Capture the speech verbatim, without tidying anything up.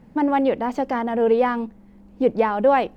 มันวันหยุดราชการหรือยังหยุดยาวด้วย